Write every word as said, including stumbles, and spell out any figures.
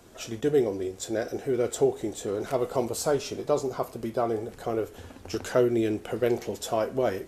actually doing on the internet and who they're talking to and have a conversation. It doesn't have to be done in a kind of draconian parental type way.